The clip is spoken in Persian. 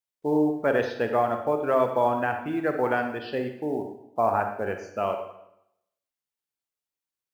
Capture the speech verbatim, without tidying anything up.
او فرشتگان خود را با نفیر بلند شیپور خواهد فرستاد.